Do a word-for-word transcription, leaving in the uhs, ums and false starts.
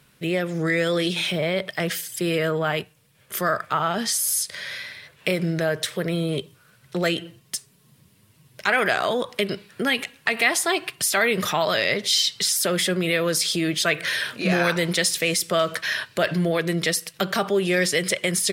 media really hit, I feel like, for us in the twenty late, I don't know. And like, I guess like starting college, social media was huge, like yeah. more than just Facebook, but more than just a couple years into Instagram.